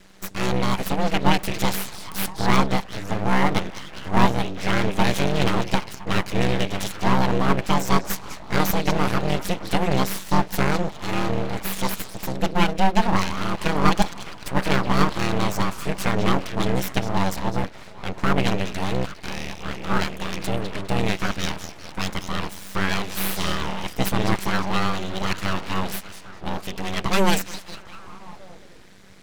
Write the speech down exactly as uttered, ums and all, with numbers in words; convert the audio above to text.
And uh, it's always a way to just spread the, the word and write a drum version, you know, get my community to just grow a little more, because that's honestly gonna help me keep doing this full time, and it's just, it's a good way to do a giveaway. I kinda like it, it's working out well, and as a future note, when this giveaway is over, I'm probably gonna be doing, uh, or I'm going to be doing a copy of Grand Theft Auto five, so if this one works out well and we like how it goes, we'll keep doing it. But anyways,